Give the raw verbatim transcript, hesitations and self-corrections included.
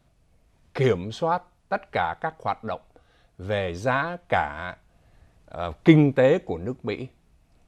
kiểm soát tất cả các hoạt động về giá cả uh, kinh tế của nước Mỹ.